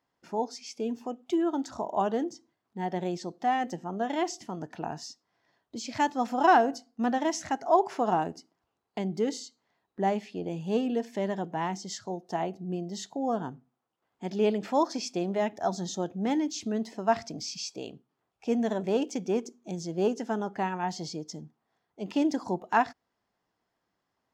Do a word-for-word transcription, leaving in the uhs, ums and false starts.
volgsysteem voortdurend geordend naar de resultaten van de rest van de klas. Dus je gaat wel vooruit, maar de rest gaat ook vooruit. En dus blijf je de hele verdere basisschooltijd minder scoren. Het leerlingvolgsysteem werkt als een soort management-verwachtingssysteem. Kinderen weten dit en ze weten van elkaar waar ze zitten. Een kind in groep acht